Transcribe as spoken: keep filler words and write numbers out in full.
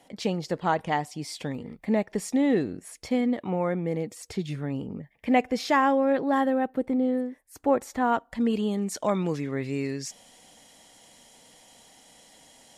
Change the podcast you stream. Connect the snooze. ten more minutes to dream. Connect the shower. Lather up with the news, sports talk, comedians, or movie reviews.